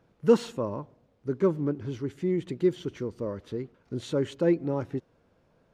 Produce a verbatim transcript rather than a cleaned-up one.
Thus far, the government has refused to give such authority, and so State Knife is